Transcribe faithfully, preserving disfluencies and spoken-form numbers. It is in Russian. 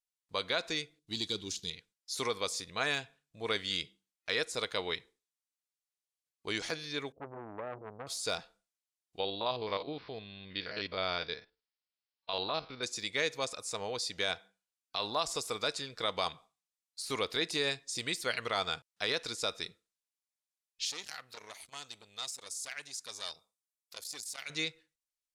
Богатый, великодушный. Сура двадцать седьмая, Муравьи. Аят сороковой. «Ваюхадзирукумуллаху нафса, валлаху рауфум биль-ибад». Аллах предостерегает вас от самого себя. Аллах сострадателен к рабам. Сура третья, семейство Имрана. Аят тридцатый. Шейх Абдуррахман ибн Наср ас-Саади сказал: Тафсир Саади